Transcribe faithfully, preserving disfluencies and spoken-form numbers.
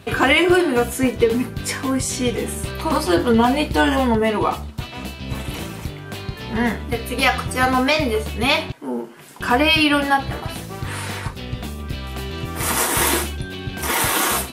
カレー風味がついてめっちゃ美味しいです。このスープ何リットルでも飲めるわ。うん。で次はこちらの麺ですね。もうカレー色になってます。